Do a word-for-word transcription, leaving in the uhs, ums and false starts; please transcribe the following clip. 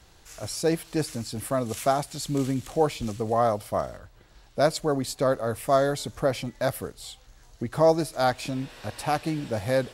a safe distance in front of the fastest moving portion of the wildfire. That's where we start our fire suppression efforts. We call this action attacking the head